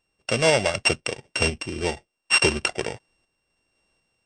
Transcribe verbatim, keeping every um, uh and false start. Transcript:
との、まあちょっと研究をしているところ